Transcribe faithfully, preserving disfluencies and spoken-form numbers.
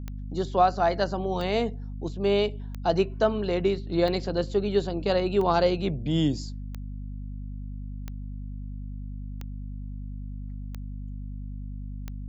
जो स्व सहायता समूह है उसमें अधिकतम लेडीज यानी सदस्यों की जो संख्या रहेगी वहां रहेगी बीस।